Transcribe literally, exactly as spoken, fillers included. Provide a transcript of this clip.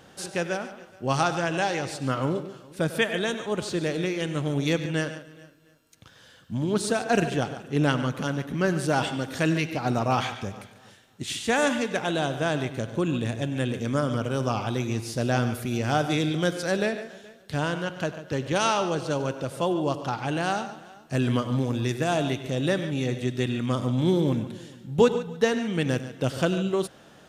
كذا وهذا لا يصنع. ففعلا أرسل إلي أنه يا ابن موسى ارجع إلى مكانك، من زاحمك، خليك على راحتك. الشاهد على ذلك كله أن الإمام الرضا عليه السلام في هذه المسألة كان قد تجاوز وتفوق على المأمون، لذلك لم يجد المأمون بدا من التخلص